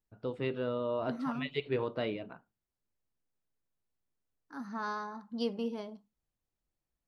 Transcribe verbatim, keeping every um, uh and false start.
तो फिर अ, अच्छा हाँ। मैजिक भी होता ही है ना। हाँ ये भी है।